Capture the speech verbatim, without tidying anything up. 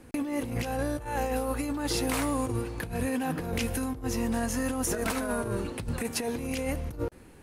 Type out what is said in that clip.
मेरी गल्लाएं होगी मशहूर, करना कभी तू मुझे नजरों से दूर, चलिए